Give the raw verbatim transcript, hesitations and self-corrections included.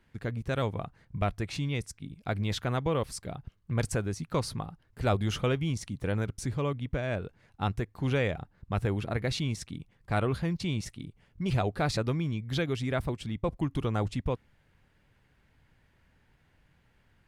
gitarowa, Bartek Siniecki, Agnieszka Naborowska, Mercedes i Kosma, Klaudiusz Cholewiński, trener psychologii kropka pe el, Antek Kurzeja, Mateusz Argasiński, Karol Chęciński, Michał, Kasia, Dominik, Grzegorz i Rafał, czyli popkulturonauci pod...